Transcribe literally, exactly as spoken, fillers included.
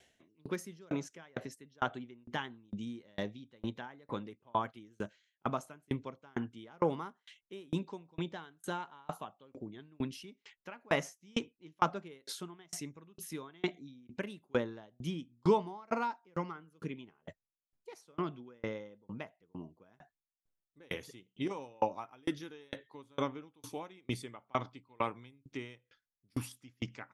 In questi giorni Sky ha festeggiato i venti anni di eh, vita in Italia con dei parties abbastanza importanti a Roma e in concomitanza ha fatto alcuni annunci, tra questi il fatto che sono messi in produzione i prequel di Gomorra e Romanzo Criminale, che sono due bombette comunque. Eh. Beh sì, io a, a leggere cosa era venuto fuori mi sembra particolarmente giustificato